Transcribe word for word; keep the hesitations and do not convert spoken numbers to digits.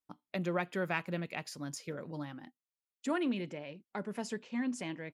and Director of Academic Excellence here at Willamette. Joining me today are Professor Karen Sandrick